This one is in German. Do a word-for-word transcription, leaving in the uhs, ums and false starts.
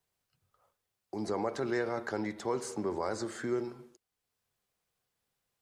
Unser Mathelehrer kann die tollsten Beweise führen.